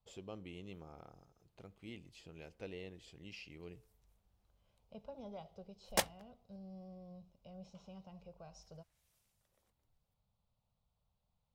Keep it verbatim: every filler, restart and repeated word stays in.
i bambini, ma tranquilli, ci sono le altalene, ci sono gli scivoli. E poi mi ha detto che c'è, mm, e mi si è insegnato anche questo, da